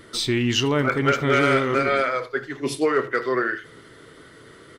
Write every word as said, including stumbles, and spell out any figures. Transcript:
И желаем, конечно на, же... На, в таких условиях, в которых